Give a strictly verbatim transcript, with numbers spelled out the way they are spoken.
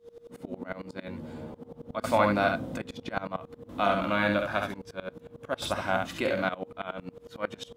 four rounds in, I find that they just jam up, um, and I end up having to press the hatch, get them out, um, so I just